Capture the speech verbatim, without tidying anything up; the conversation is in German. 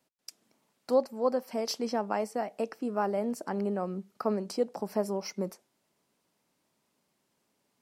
Dort wurde fälschlicherweise Äquivalenz angenommen, kommentiert Professor Schmidt.